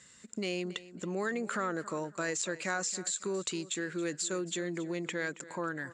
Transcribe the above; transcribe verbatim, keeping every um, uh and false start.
named The Morning Chronicle by a sarcastic schoolteacher who had sojourned a winter at the corner.